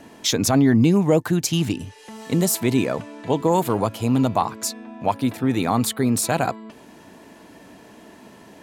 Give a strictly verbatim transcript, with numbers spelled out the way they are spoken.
On your new Roku T V. In this video, we'll go over what came in the box, walk you through the on-screen setup,